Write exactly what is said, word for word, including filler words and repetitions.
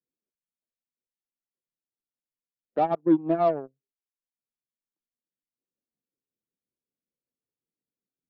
God, we know